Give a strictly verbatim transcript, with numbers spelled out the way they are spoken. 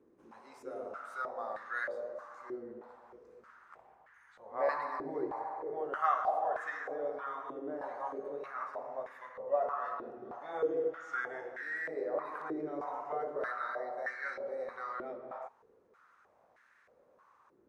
Isa kusema grass. So Manning and Woody, corner house, fourteen zero zero one Manning, only clean house on the motherfucking block right now. You say that? Yeah, only clean house on the block right now. Everything else being done up.